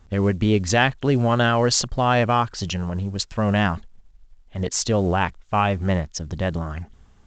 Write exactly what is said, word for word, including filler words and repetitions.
There would be exactly one hour's supply of oxygen when he was thrown out, and it still lacked five minutes of the deadline.